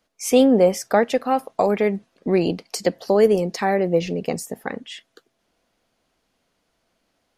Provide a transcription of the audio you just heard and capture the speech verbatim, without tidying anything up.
Seeing this, Gortchakov ordered Reid to deploy the entire division against the French.